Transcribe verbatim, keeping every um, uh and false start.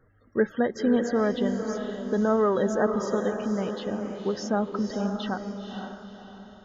Reflecting its origins, the novel is episodic in nature, with self-contained chapters.